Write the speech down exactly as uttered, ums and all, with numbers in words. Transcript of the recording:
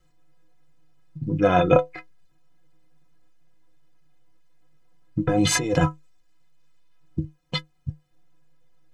لا لا. بنسيرة.